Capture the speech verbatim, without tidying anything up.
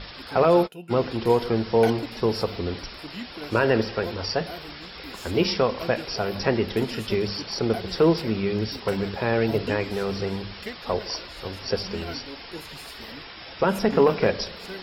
Hello, welcome to Auto-Inform Tool Supplement. My name is Frank Massey, and these short clips are intended to introduce some of the tools we use when repairing and diagnosing faults on systems. So let's take a look at